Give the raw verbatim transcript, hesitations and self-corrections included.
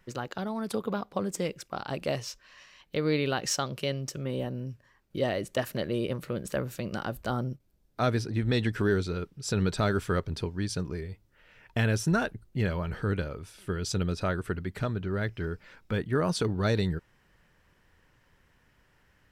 It's like, I don't want to talk about politics, but I guess it really like sunk into me, and yeah, it's definitely influenced everything that I've done. Obviously, you've made your career as a cinematographer up until recently, and it's not, you know, unheard of for a cinematographer to become a director, but you're also writing your